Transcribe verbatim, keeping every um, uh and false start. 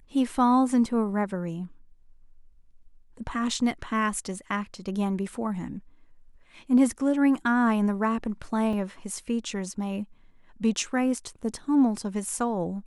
He falls into a reverie. The passionate past is acted again before him, and his glittering eye and the rapid play of his features may be traced the tumult of his soul.